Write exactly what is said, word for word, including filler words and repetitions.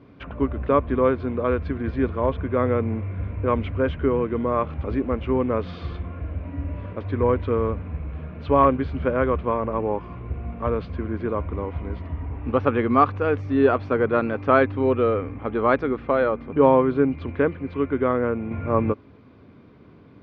Gut geklappt, die Leute sind alle zivilisiert rausgegangen, wir haben Sprechchöre gemacht. Da sieht man schon, dass, dass die Leute zwar ein bisschen verärgert waren, aber auch alles zivilisiert abgelaufen ist. Und was habt ihr gemacht, als die Absage dann erteilt wurde? Habt ihr weiter gefeiert? Ja, wir sind zum Camping zurückgegangen, haben